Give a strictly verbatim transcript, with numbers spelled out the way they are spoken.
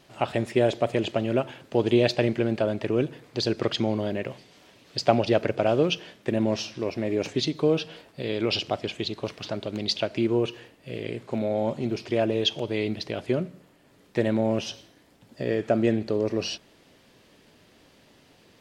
Agencia Espacial Española podría estar implementada en Teruel desde el próximo uno de enero. Estamos ya preparados, tenemos los medios físicos, eh, los espacios físicos, pues tanto administrativos eh, como industriales o de investigación. Tenemos eh, también todos los